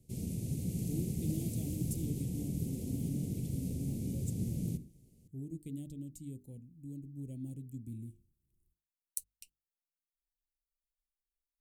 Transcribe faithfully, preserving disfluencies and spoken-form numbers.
Uhuru Kenyatta notiyo kod duond bura mar Jubilee.